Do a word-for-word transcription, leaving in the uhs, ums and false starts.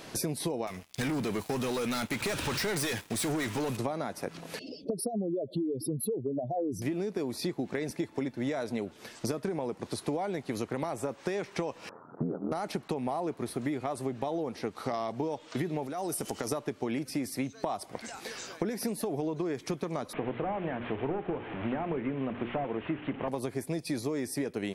Сенцова. Люди виходили на пікет по черзі, усього їх було дванадцять. Так само, як і Сенцов, вимагали звільнити усіх українських політв'язнів. Затримали протестувальників, зокрема, за те, що начебто мали при собі газовий балончик, або відмовлялися показати поліції свій паспорт. Олег Сенцов голодує з чотирнадцятого травня цього року. Днями він написав російській правозахисниці Зої Свєтовій.